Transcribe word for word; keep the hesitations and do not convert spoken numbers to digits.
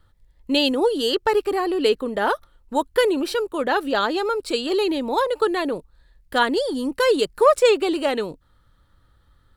నేను ఏ పరికరాలు లేకుండా ఒక్క నిమిషం కూడా వ్యాయామం చెయ్యలేనేమో అనుకున్నాను, కానీ ఇంకా ఎక్కువ చెయ్యగలిగాను.